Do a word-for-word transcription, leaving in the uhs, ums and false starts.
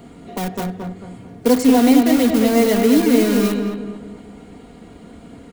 Próximamente el veintinueve de abril eh,